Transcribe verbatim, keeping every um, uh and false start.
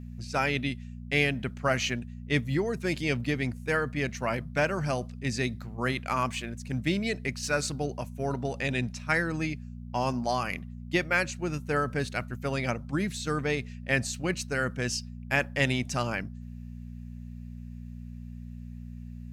anxiety, and depression. If you're thinking of giving therapy a try, BetterHelp is a great option. It's convenient, accessible, affordable, and entirely online. Get matched with a therapist after filling out a brief survey and switch therapists at any time.